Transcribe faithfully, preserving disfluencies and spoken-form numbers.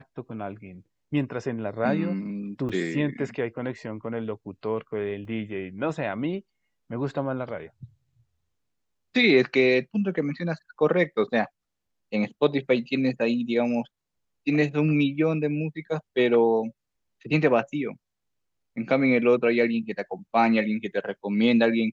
con alguien. Mientras en la radio Mm, tú sí. sientes que hay conexión con el locutor, con el D J. No sé, a mí me gusta más la radio. Sí, es que el punto que mencionas es correcto. O sea, en Spotify tienes ahí, digamos, tienes un millón de músicas, pero se siente vacío. En cambio, en el otro hay alguien que te acompaña, alguien que te recomienda, alguien